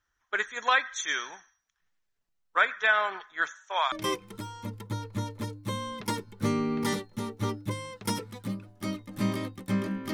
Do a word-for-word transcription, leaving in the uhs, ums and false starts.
But if you'd like to, write down your thoughts.